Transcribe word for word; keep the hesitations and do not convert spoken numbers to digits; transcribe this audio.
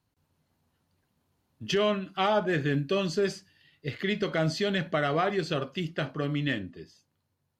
John ha desde entonces escrito canciones para varios artistas prominentes.